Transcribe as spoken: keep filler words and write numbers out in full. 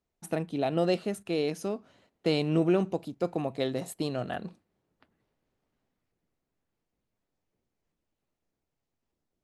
tranquila. No dejes que eso te nuble un poquito como que el destino, Nan.